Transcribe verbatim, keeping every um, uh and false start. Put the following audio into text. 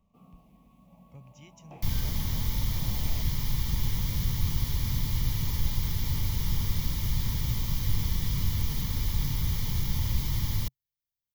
Как дети на